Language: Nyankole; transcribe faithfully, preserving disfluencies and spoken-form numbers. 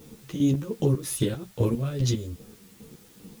Tiine orusa orwagyeenya.